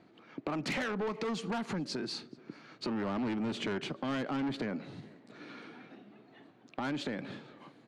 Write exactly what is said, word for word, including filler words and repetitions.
But I'm terrible at those references. Some of you are, I'm leaving this church. All right, I understand. I understand.